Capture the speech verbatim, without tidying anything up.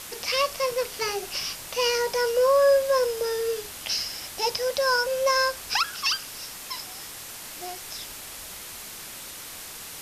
Thái thân là phải theo ta mũi và mừng để thu đón love.